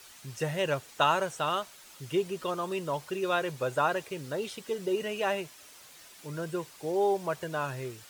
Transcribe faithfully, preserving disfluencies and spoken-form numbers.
जंहिं रफ़्तार सां गिग इकोनॉमी नौकरीअ वारे बज़ार खे नईं शिकिल ॾेई रही आहे, उन जो को मटु न आहे।